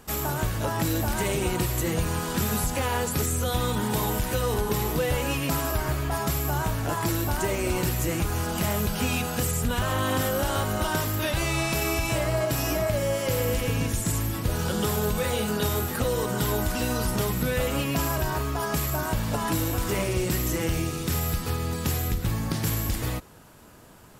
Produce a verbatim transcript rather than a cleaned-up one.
A good day today. Blue skies, the sun won't go away. A good day today. Can't keep the smile off my face. No rain, no cold, no blues, no gray. A good day today.